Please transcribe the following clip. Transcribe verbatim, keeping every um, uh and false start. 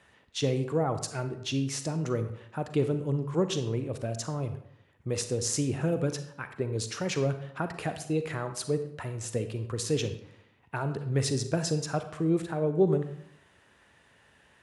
J. Grout and G. Standring had given ungrudgingly of their time. Mister C. Herbert, acting as treasurer, had kept the accounts with painstaking precision, and Missus Besant had proved how a woman